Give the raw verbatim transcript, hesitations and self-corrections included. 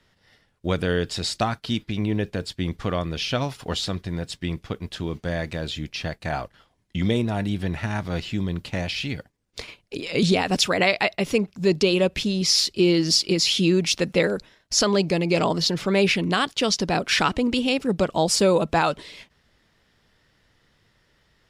whether it's a stock keeping unit that's being put on the shelf or something that's being put into a bag as you check out. You may not even have a human cashier. Yeah, that's right. I, I think the data piece is is huge, that they're suddenly going to get all this information, not just about shopping behavior, but also about